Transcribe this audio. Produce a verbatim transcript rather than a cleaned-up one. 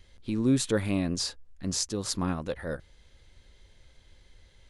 He loosed her hands and still smiled at her.